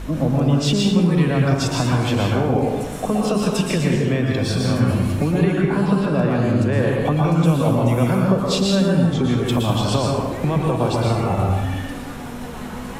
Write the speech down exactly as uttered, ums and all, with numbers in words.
어머니 친구분들이랑 같이 다녀오시라고 콘서트 티켓을 구매해드렸어요. 오늘이 그 콘서트 날이었는데 방금 전 어머니가 한껏 신나는 목소리로 전화 오셔서 고맙다고 하시더라고요.